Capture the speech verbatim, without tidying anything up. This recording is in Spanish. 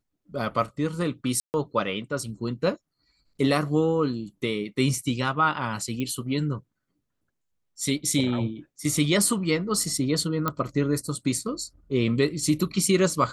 a partir del piso cuarenta, cincuenta, el árbol te, te instigaba a seguir subiendo. Si, Wow. si, si seguías subiendo, si seguías subiendo a partir de estos pisos, eh, en vez- si tú quisieras bajar